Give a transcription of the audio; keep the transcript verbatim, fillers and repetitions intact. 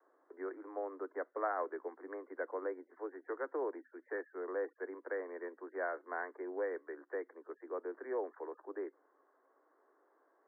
il mondo ti applaude, complimenti da colleghi, tifosi e giocatori, il successo dell'Ester in Premier entusiasma anche il web, il tecnico si gode il trionfo, lo scudetto.